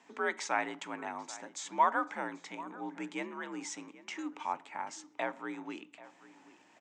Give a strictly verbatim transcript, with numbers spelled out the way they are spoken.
Super excited to announce that Smarter Parenting will begin releasing two podcasts every week.